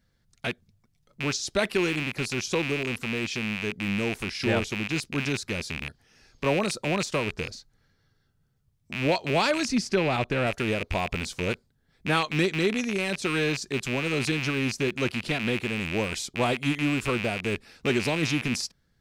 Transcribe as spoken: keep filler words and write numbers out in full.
I we're speculating because there's so little information that we know for sure. Yeah. So we just we're just guessing here. But I want to I want to start with this. What, why was he still out there after he had a pop in his foot? Now, may, maybe the answer is it's one of those injuries that, like, you can't make it any worse, right? You, you've heard that, that, like, as long as you can st-